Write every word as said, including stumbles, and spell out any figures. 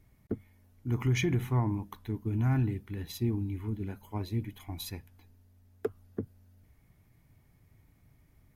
Le clocher de forme octogonale est placé au niveau de la croisée du transept.